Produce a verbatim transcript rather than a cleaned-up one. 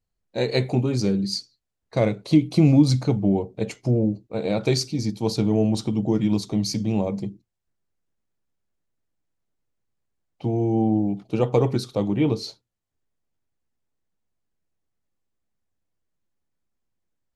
É, é com dois L's. Cara, que, que música boa. É tipo, é é até esquisito você ver uma música do Gorillaz com M C Bin Laden. Tu, tu já parou pra escutar Gorillaz?